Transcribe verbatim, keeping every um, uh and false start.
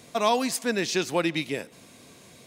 God always finishes what he began.